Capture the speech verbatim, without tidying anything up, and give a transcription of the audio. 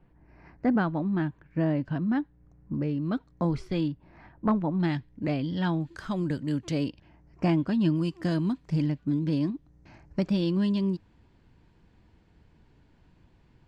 Tế bào võng mạc rời khỏi mắt, bị mất oxy, bong võng mạc để lâu không được điều trị, càng có nhiều nguy cơ mất thị lực vĩnh viễn. Vậy thì nguyên nhân